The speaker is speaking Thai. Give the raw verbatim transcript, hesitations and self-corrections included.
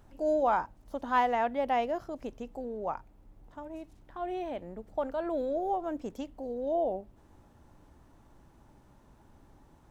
กูอะสุดท้ายแล้วใดๆก็คือผิดที่กูอะเท่าที่เท่าที่เห็นทุกคนก็รู้ว่ามันผิดที่กู